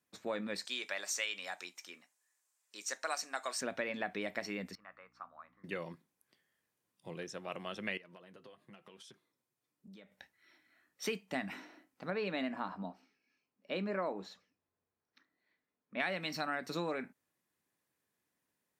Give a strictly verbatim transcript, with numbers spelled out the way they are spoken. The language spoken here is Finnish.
voi myös kiipeillä seiniä pitkin. Itse pelasin Knucklesilla pelin läpi ja käsitin, että sinä teit samoin. Joo. Oli se varmaan se meidän valinta tuo Knuckles. Jep. Sitten tämä viimeinen hahmo. Amy Rose. Me aiemmin sanoin, että suurin